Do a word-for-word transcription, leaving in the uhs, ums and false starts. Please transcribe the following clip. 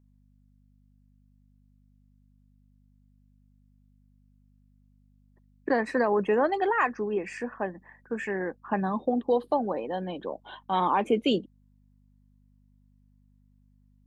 是的，是的，我觉得那个蜡烛也是很，就是很能烘托氛围的那种，嗯，而且自己